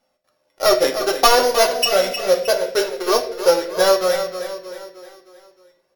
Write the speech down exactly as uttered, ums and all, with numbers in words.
Okay, so the final demonstration of separate principles, so it's now going